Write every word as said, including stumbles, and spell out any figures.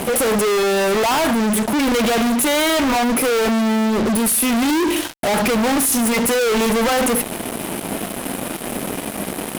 de là, donc du coup inégalité, manque euh, de suivi, alors que bon, s'ils étaient, les voix étaient